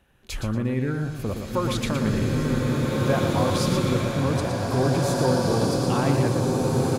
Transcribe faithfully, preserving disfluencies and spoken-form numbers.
Terminator, for the first Terminator, that are some of the most gorgeous storyboards I have